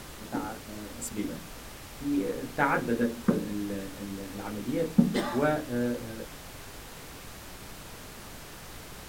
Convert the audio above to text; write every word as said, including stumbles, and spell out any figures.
بتاع سبيلر. تعددت العمليات و